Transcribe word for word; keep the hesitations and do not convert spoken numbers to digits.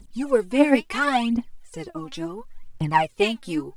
"You were very kind," said Ojo, "and I thank you.